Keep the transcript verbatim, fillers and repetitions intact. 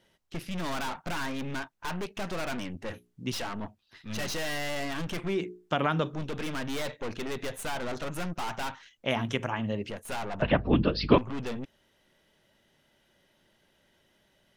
che finora Prime ha beccato raramente, diciamo. Mm. Cioè c'è anche qui, parlando appunto prima di Apple che deve piazzare l'altra zampata, e anche Prime deve piazzarla, perché appunto si conclude